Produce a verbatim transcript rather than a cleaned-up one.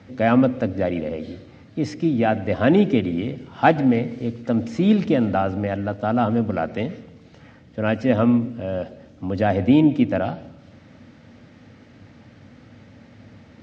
क़यामत तक जारी रहेगी। इसकी याद दहानी के लिए हज में एक तमसील के अंदाज़ में अल्लाह ताला हमें बुलाते हैं। चुनांचे हम मुजाहिदीन की तरह